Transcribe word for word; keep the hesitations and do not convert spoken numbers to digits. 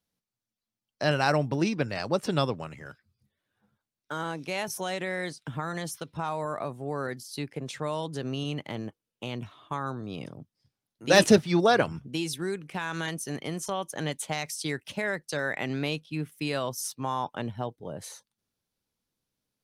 And I don't believe in that. What's another one here? Uh, gaslighters harness the power of words to control, demean, and, and harm you. These, That's if you let them. These rude comments and insults and attacks to your character and make you feel small and helpless.